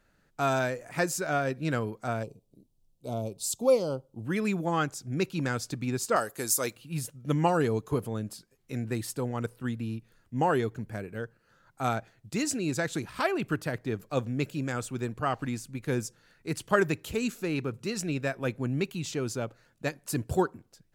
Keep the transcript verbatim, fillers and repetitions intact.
uh, has, uh, you know, uh, uh, Square really wants Mickey Mouse to be the star because, like, he's the Mario equivalent, and they still want a three D Mario competitor. Uh, Disney is actually highly protective of Mickey Mouse within properties because it's part of the kayfabe of Disney that, like, when Mickey shows up, that's important.